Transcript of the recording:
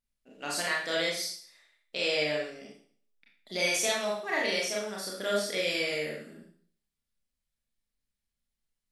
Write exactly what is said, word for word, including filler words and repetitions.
no son actores, em, le decíamos, ¿cómo era que le decíamos nosotros? Em,